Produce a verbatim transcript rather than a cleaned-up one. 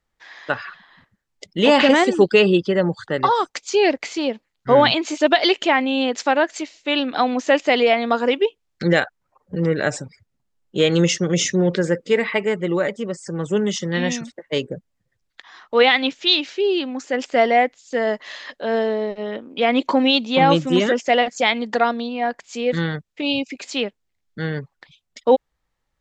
صح. ليها حس وكمان فكاهي كده اه، مختلف. كتير كتير. هو مم. انتي سبقلك يعني اتفرجتي في فيلم او مسلسل يعني مغربي؟ لا، للأسف. يعني مش مش متذكرة حاجة دلوقتي، بس ما اظنش ان انا امم. شفت حاجة. ويعني في في مسلسلات آه، آه، يعني كوميديا، وفي كوميديا. مسلسلات يعني درامية كتير. امم. في في كتير. امم.